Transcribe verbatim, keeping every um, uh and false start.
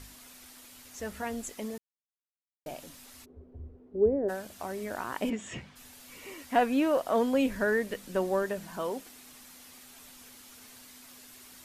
So friends, in this day, where are your eyes? Have you only heard the word of hope?